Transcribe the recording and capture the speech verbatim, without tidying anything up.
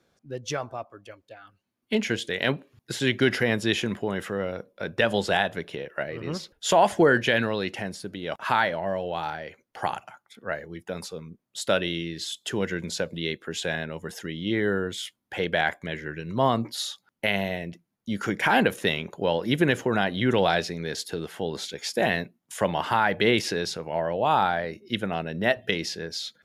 the jump up or jump down. Interesting. And this is a good transition point for a, a devil's advocate, right? Mm-hmm. Is software generally tends to be a high R O I product, right? We've done some studies, two hundred seventy-eight percent over three years, payback measured in months. And you could kind of think, well, even if we're not utilizing this to the fullest extent, from a high basis of R O I, even on a net basis,